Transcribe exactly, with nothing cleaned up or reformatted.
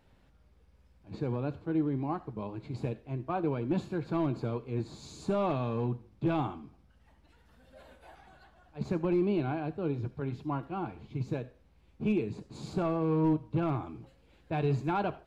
I said, well, that's pretty remarkable. And she said, and by the way, Mister So-and-so is so dumb. I said, what do you mean? I, I thought he's a pretty smart guy. She said, he is so dumb. That is not a